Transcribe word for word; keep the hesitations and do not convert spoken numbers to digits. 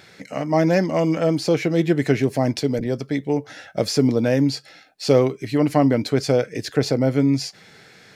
my name on um, social media because you'll find too many other people of similar names. So if you want to find me on Twitter, it's Chris M. Evans.